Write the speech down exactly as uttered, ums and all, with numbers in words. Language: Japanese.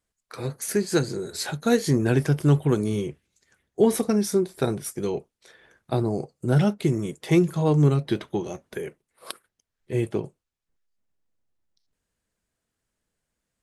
学生時代じゃない、社会人になりたての頃に、大阪に住んでたんですけど、あの、奈良県に天川村っていうところがあって、えっと、